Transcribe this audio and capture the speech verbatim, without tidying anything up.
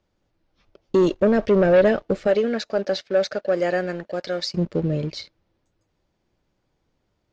I, una primavera, oferí unes quantes flors que quallaren en quatre o cinc pomells.